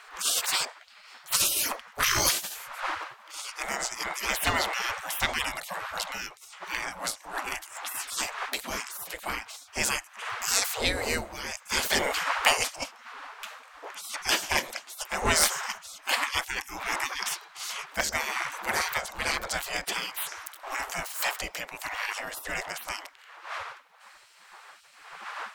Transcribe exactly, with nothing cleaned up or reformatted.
And then he filmed his mom, or somebody in the car, or his mom, and it was really, he's like, be quiet, be quiet. He's like, F you, you, what, effing me. It was, I thought, oh my goodness, this guy, what happens, what happens if he attacks one of the fifty people that are here doing this thing?